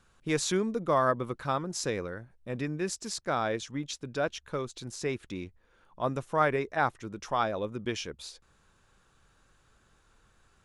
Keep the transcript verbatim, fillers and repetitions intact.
He assumed the garb of a common sailor, and in this disguise reached the Dutch coast in safety on the Friday after the trial of the bishops.